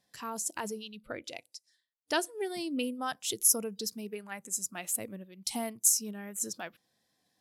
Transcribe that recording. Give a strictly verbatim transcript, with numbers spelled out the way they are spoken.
cast as a uni project. Doesn't really mean much. It's sort of just me being like, this is my statement of intent, you know, this is my